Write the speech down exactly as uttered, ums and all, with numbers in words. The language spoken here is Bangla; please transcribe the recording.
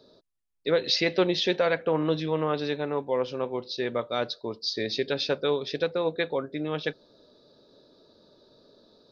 এবার সে তো নিশ্চয়ই তার একটা অন্য জীবনও আছে যেখানে ও পড়াশোনা করছে বা কাজ করছে, সেটার সাথেও সেটাতেও ওকে কন্টিনিউয়াস